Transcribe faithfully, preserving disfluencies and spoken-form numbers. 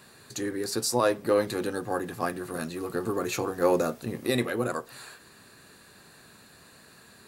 It's dubious. It's like going to a dinner party to find your friends. You look at everybody's shoulder and go, oh, that... Anyway, whatever.